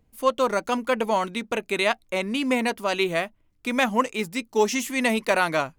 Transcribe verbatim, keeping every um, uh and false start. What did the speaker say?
ਤੋਂ ਰਕਮ ਕਢਵਾਉਣ ਦੀ ਪ੍ਰਕਿਰਿਆ ਇੰਨੀ ਮਿਹਨਤ ਵਾਲੀ ਹੈ ਕਿ ਮੈਂ ਹੁਣ ਇਸ ਦੀ ਕੋਸ਼ਿਸ਼ ਵੀ ਨਹੀਂ ਕਰਾਂਗਾ।